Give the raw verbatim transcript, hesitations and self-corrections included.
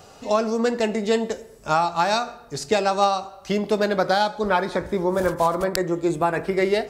All women contingent आया। इसके अलावा थीम तो मैंने बताया आपको, नारी शक्ति वुमेन एम्पावरमेंट है जो कि इस बार रखी गई है।